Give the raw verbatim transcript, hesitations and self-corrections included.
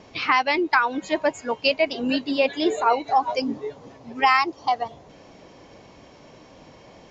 Haven Township is located immediately south of the Grand Haven.